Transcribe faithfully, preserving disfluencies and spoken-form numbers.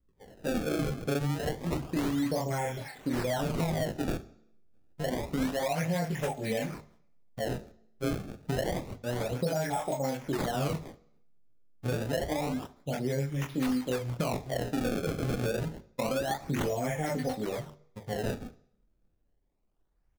สี่ประมาณสี่ร้อยห้าสิบสี่ร้อยห้าสิบหกเหรียญก็ได้รับประมาณสี่ร้อยอย่างเดียวในปีเต็มสองก็ได้รับสี่ร้อยห้าสิบหกเหรียญ